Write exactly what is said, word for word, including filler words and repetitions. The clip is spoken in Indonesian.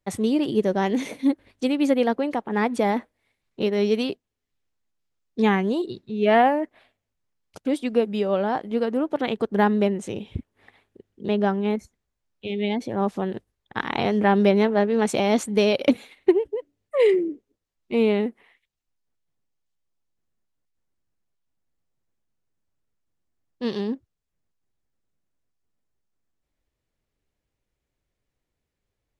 sendiri gitu kan. Jadi bisa dilakuin kapan aja gitu. Jadi nyanyi iya, terus juga biola, juga dulu pernah ikut drum band sih. Megangnya ya, megang xylophone. Ah, yang drum bandnya tapi masih S D. Iya. Mm-mm.